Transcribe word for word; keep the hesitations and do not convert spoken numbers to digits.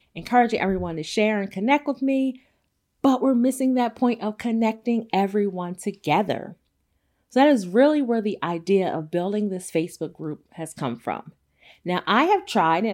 encouraging everyone to share and connect with me, but we're missing that point of connecting everyone together. So that is really where the idea of building this Facebook group has come from. Now, I have tried, and